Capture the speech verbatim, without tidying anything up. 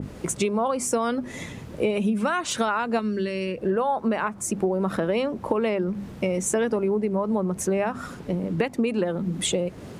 ג'ים מוריסון היווה השראה גם ללא מעט סיפורים אחרים, כולל סרט הוליוודי מאוד מאוד מצליח, בית מידלר, ש...